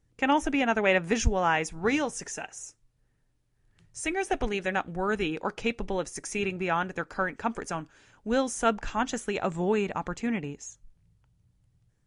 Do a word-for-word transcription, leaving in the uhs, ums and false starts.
can also be another way to visualize real success. Singers that believe they're not worthy or capable of succeeding beyond their current comfort zone will subconsciously avoid opportunities.